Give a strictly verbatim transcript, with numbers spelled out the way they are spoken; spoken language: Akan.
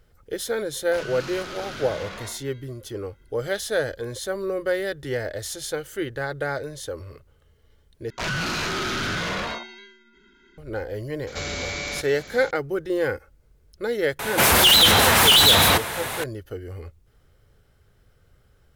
Esiane sɛ wɔde hoahoa ɔkɛseɛ bi nti no, wɔhwɛ sɛ nsɛm no bɛyɛ deɛ ɛsesa firi daadaa nsɛm ho. Na ɛnwene aboma. Sɛ yɛka abodin a, na yɛka nsɛm nipa bi ho.